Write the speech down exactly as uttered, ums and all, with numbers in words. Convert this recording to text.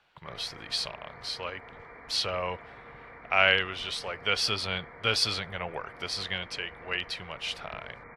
most of these songs. Like, so I was just like, this isn't this isn't gonna work. This is gonna take way too much time.